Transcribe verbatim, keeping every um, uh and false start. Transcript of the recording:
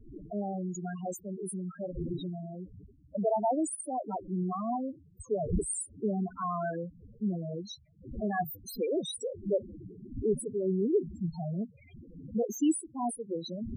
and my husband is an incredible visionary. But I've always felt like my place in our marriage, and I've cherished it, but it's a very needed component, that he supplies the vision,